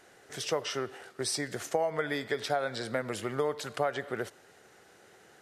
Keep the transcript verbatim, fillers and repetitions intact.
Infrastructure received a formal legal challenge as members will note to the project with a